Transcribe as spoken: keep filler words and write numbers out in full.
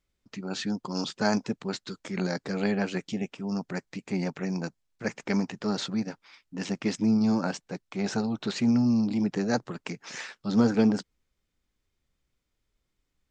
Motivación constante, puesto que la carrera requiere que uno practique y aprenda prácticamente toda su vida, desde que es niño hasta que es adulto, sin un límite de edad, porque los más grandes